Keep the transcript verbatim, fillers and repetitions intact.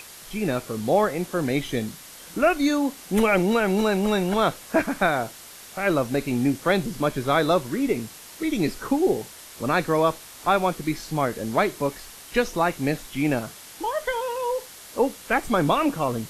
Gina for more information. Love you! Mwah, mwah, mwah, mwah, mwah. I love making new friends as much as I love reading. Reading is cool. When I grow up, I want to be smart and write books just like Miss Gina. Marco! Oh, that's my mom calling.